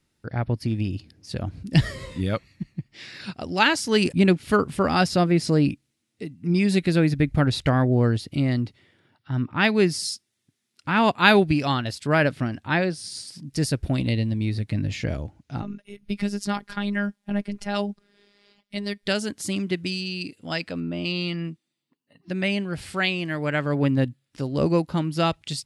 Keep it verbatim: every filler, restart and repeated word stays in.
for Apple T V. So, yep. uh, lastly, you know, for, for us, obviously, music is always a big part of Star Wars. And um, I was, I'll, I will be honest right up front, I was disappointed in the music in the show um, it, because it's not Kiner, and I can tell. And there doesn't seem to be like a main, the main refrain or whatever when the, the logo comes up. Just